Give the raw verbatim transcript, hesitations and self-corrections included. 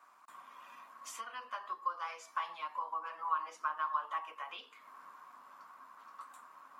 Zer gertatuko da Espainiako gobernuan ez badago aldaketarik?